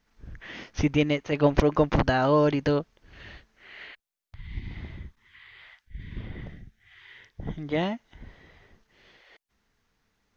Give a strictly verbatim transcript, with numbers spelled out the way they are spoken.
Si tiene, se compró un computador y todo. ¿Ya?